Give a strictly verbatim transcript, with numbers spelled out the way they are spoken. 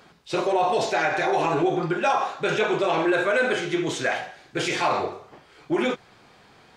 سرقوا لابوست تاع تاع وهران هو بن بله باش جابوا دراهم من لافلان باش يجيبوا سلاح باش يحاربوا. وليو